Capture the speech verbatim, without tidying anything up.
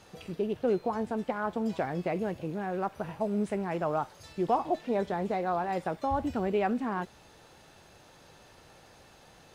自己亦都要關心家中長者，因為其中有粒係空星喺度啦。如果屋企有長者嘅話咧，就多啲同佢哋飲茶。